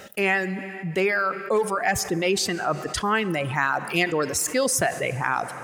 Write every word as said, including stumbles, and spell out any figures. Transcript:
and their overestimation of the time they have and or the skill set they have